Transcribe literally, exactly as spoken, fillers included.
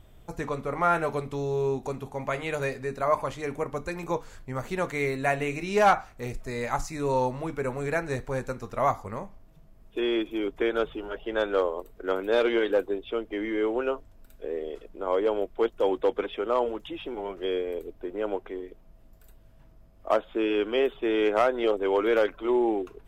con tu hermano, con tu con tus compañeros de, de trabajo allí del cuerpo técnico, me imagino que la alegría este, ha sido muy pero muy grande después de tanto trabajo, ¿no? Sí, sí, ustedes no se imaginan lo, los nervios y la tensión que vive uno. Eh, nos habíamos puesto autopresionado muchísimo porque teníamos que hace meses, años de volver al club,